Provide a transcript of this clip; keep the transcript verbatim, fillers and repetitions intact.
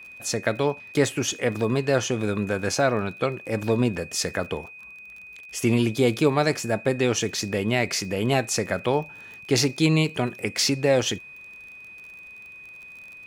τοις εκατό και στους εβδομήντα έως εβδομήντα τέσσερα ετών εβδομήντα τοις εκατό. Στην ηλικιακή ομάδα εξήντα πέντε έως εξήντα εννιά εξήντα εννιά τοις εκατό και σε εκείνη των εξήντα έως